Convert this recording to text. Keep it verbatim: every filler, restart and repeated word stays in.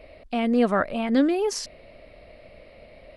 any of our enemies.